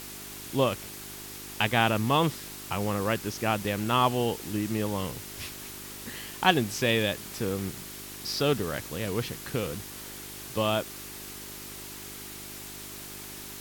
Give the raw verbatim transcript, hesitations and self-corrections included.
look, I got a month. I want to write this goddamn novel. Leave me alone. I didn't say that to him so directly. I wish I could. But